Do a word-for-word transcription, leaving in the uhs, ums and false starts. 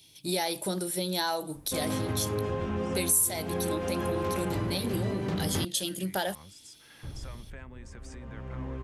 E aí, quando vem algo que a gente percebe que não tem controle nenhum, a gente entra em parafuso.